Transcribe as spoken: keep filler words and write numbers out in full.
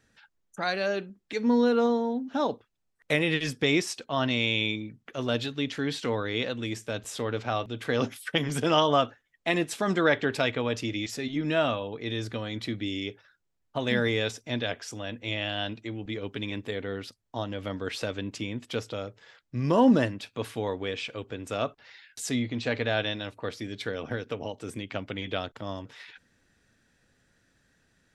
try to give him a little help. And it is based on a allegedly true story. At least that's sort of how the trailer frames it all up. And it's from director Taika Waititi. So you know it is going to be hilarious and excellent. And it will be opening in theaters on November seventeenth, just a moment before Wish opens up. So you can check it out and, of course, see the trailer at the walt disney company dot com.